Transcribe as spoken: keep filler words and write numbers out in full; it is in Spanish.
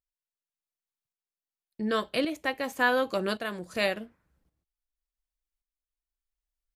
No, él está casado con otra mujer.